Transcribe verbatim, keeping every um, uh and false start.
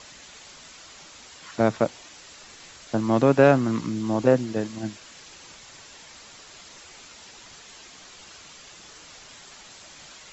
ف- ف- فالموضوع ده من من المواضيع المهمة.